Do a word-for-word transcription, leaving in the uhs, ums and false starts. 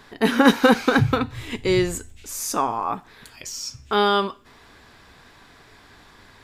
is Saw. Nice. Um,